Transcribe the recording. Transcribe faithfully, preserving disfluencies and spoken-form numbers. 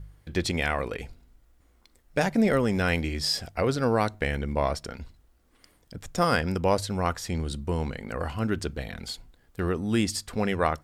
Ditching Hourly. Back in the early nineties, I was in a rock band in Boston. At the time, the Boston rock scene was booming. There were hundreds of bands. There were at least twenty rock